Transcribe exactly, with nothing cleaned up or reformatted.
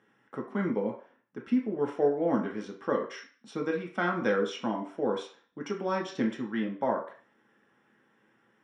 Coquimbo, the people were forewarned of his approach, so that he found there a strong force, which obliged him to re-embark.